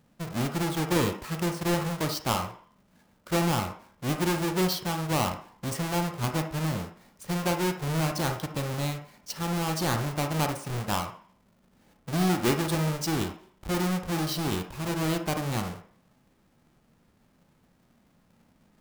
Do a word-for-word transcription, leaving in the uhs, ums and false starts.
우이그르족을 타겟으로 한 것이다. 그러나 우이그르족의 시간과 이슬람 과격파는 생각을 공유하지 않기 때문에 참여하지 않는다고 말했습니다. 미 외교전문지 포린 폴리시 팔 일오에 따르면